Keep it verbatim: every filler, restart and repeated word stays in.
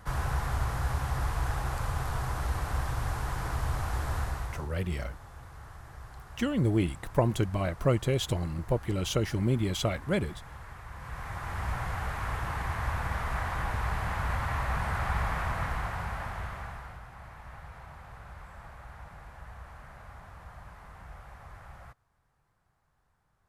To radio. During the week, prompted by a protest on popular social media site Reddit,